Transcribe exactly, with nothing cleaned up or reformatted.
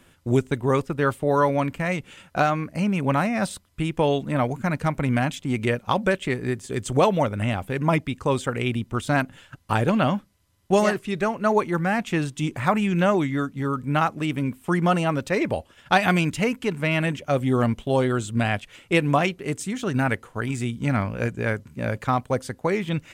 with the growth of their four oh one k. Um, Amy, when I ask people, you know, what kind of company match do you get, I'll bet you it's it's well more than half. It might be closer to eighty percent. I don't know. Well, yeah. If you don't know what your match is, do you, how do you know you're you're not leaving free money on the table? I, I mean, take advantage of your employer's match. It might. It's usually not a crazy, you know, a, a, a complex equation.